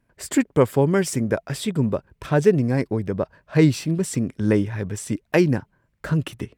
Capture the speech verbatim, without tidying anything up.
Street ꯄꯔꯐꯣꯔꯃꯔꯁꯤꯡꯗ ꯑꯁꯤꯒꯨꯝꯕ ꯊꯥꯖꯅꯤꯡꯉꯥꯏ ꯑꯣꯏꯗꯕ ꯍꯩꯁꯤꯡꯕꯁꯤꯡ ꯂꯩ ꯍꯥꯏꯕꯁꯤ ꯑꯩꯅ ꯈꯪꯈꯤꯗꯦ꯫